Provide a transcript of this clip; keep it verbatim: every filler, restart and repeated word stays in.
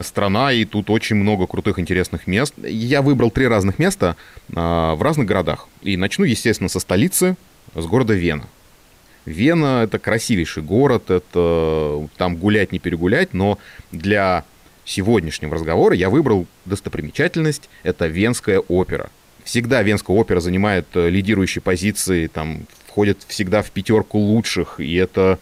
страна, и тут очень много крутых, интересных мест. Я выбрал три разных места в разных городах. И начну, естественно, со столицы, с города Вена. Вена — это красивейший город, это там гулять не перегулять, но для сегодняшнего разговора я выбрал достопримечательность — это Венская опера. Всегда Венская опера занимает лидирующие позиции, там, входит всегда в пятерку лучших, и это